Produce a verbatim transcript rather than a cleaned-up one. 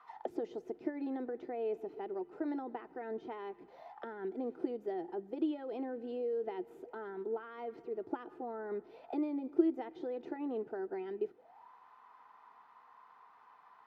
a social security number trace, a federal criminal background check. Um, it includes a, a video interview that's um, live through the platform, and it includes actually a training program before